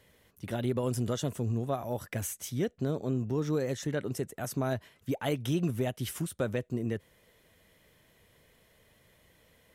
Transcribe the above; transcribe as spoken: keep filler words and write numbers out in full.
die gerade hier bei uns in Deutschlandfunk Nova auch gastiert, ne? Und Burcu, er schildert uns jetzt erstmal, wie allgegenwärtig Fußballwetten in der